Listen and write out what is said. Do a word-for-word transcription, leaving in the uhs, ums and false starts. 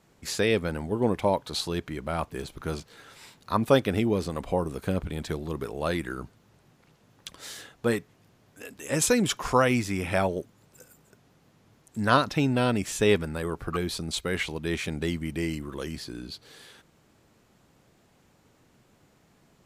seven, and we're going to talk to Slippy about this because I'm thinking he wasn't a part of the company until a little bit later. But it seems crazy how nineteen ninety-seven they were producing special edition D V D releases.